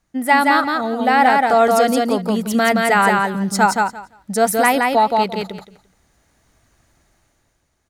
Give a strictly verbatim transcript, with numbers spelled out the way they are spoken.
जामा औँला र तर्जनीको बीचमा जाल हुन्छ, जसलाई पकेट